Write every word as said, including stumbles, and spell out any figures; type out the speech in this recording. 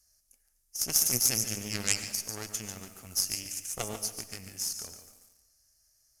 Systems engineering, as originally conceived, falls within this scope.